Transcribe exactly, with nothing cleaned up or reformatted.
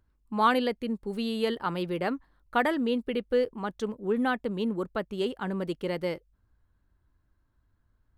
மாநிலத்தின் புவியியல் அமைவிடம் கடல் மீன்பிடிப்பு மற்றும் உள்நாட்டு மீன் உற்பத்தியை அனுமதிக்கிறது.